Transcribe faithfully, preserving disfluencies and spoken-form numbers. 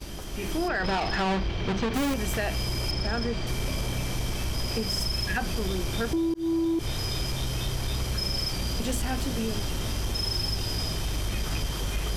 before about how it's okay to set boundaries. It's absolutely perfect. You just have to be